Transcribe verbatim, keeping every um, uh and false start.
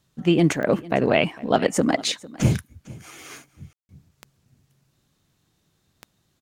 the intro, by the way. Love it so much.